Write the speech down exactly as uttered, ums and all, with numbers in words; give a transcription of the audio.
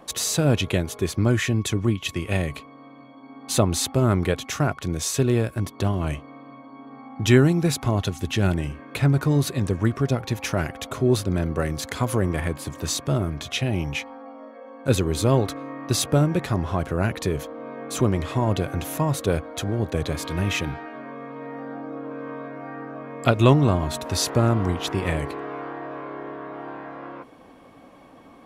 surge against this motion to reach the egg. Some sperm get trapped in the cilia and die. During this part of the journey, chemicals in the reproductive tract cause the membranes covering the heads of the sperm to change. As a result, the sperm become hyperactive, swimming harder and faster toward their destination. At long last, the sperm reach the egg.